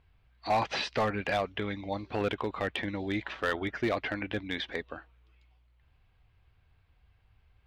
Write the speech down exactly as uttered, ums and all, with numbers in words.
Auth started out doing one political cartoon a week for a weekly alternative newspaper.